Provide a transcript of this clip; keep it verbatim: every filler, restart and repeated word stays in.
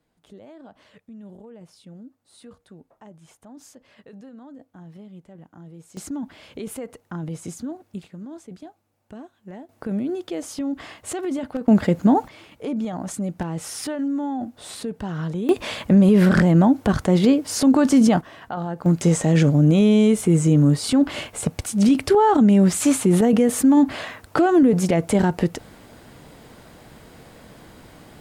clair, une relation, surtout à distance, demande un véritable investissement. Et cet investissement, il commence eh bien, par la communication. Ça veut dire quoi concrètement ? Eh bien, ce n'est pas seulement se parler, mais vraiment partager son quotidien. Raconter sa journée, ses émotions, ses petites victoires, mais aussi ses agacements. Comme le dit la thérapeute